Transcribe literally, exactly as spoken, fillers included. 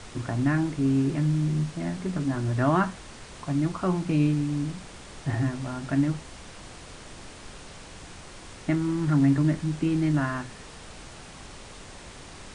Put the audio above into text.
đủ khả năng thì em sẽ tiếp tục làm ở đó, còn nếu không thì à, và còn nếu em học ngành công nghệ thông tin nên là